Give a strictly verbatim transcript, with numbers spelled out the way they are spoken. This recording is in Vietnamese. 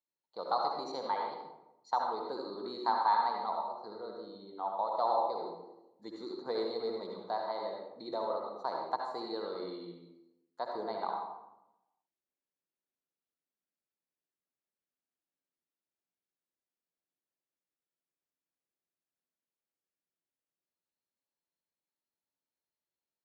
kiểu tao thích đi xe máy, xong rồi tự đi khám phá này nọ các thứ, rồi thì nó có cho kiểu dịch vụ thuê như bên mình chúng ta, hay là đi đâu là cũng phải taxi rồi các thứ này nọ?